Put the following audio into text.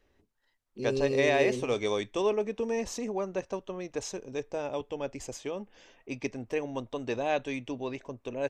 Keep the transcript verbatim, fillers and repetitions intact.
¿Cachai? Es a eso Eh, lo que voy. Todo lo que tú me decís, weón, de esta automatización, de esta automatización y que te entrega un montón de datos y tú podís controlar